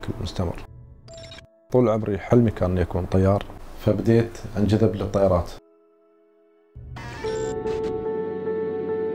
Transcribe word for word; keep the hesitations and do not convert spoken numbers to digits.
مستمر. طول عمري حلمي كان أن يكون طيار، فبديت أنجذب للطيارات.